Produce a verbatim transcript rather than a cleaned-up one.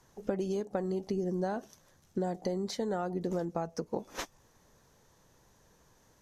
இப்படியே பண்ணிட்டு இருந்தா நான் டென்ஷன் ஆகிடுவேன் பார்த்துக்கோ.